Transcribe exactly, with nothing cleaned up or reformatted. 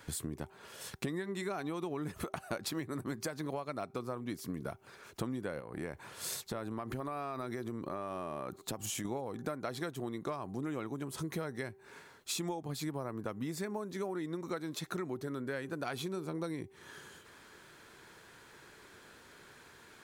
좋습니다. 갱년기가 아니어도 원래 아침에 일어나면 짜증과 화가 났던 사람도 있습니다. 접니다요. 예. 자, 좀 마음 편안하게 좀, 어, 잡수시고, 일단 날씨가 좋으니까 문을 열고 좀 상쾌하게 심호흡 하시기 바랍니다. 미세먼지가 오늘 있는 것까지는 체크를 못 했는데, 일단 날씨는 상당히